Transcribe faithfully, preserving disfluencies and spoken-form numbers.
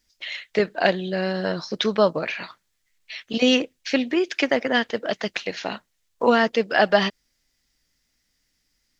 تبقى الخطوبة برّه. ليه؟ في البيت كده، كده هتبقى تكلفة، وهتبقى بهد